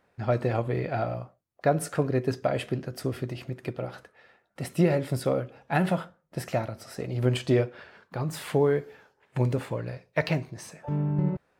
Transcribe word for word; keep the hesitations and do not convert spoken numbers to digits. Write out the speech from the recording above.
Heute habe ich ein ganz konkretes Beispiel dazu für dich mitgebracht, das dir helfen soll, einfach das klarer zu sehen. Ich wünsche dir ganz voll wundervolle Erkenntnisse.